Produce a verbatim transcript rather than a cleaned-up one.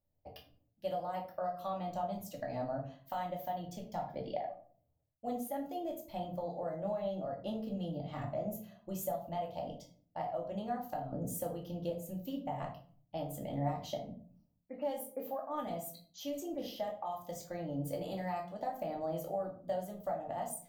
get a like or a comment on Instagram, or find a funny TikTok video. When something that's painful or annoying or inconvenient happens, we self-medicate by opening our phones so we can get some feedback and some interaction. Because if we're honest, choosing to shut off the screens and interact with our families or those in front of us